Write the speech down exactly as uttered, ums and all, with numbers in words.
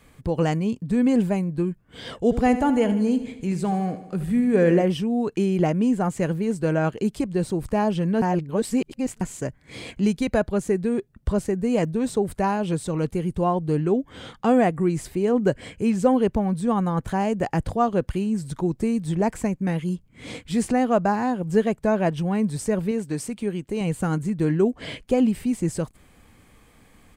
pour l'année deux mille vingt-deux. Au printemps dernier, ils ont vu euh, l'ajout et la mise en service de leur équipe de sauvetage Nautical Grosset. L'équipe a procédé, procédé à deux sauvetages sur le territoire de l'eau, un à Gracefield, et ils ont répondu en entraide à trois reprises du côté du lac Sainte-Marie. Ghislain Robert, directeur adjoint du service de sécurité incendie de l'eau, qualifie ces sorties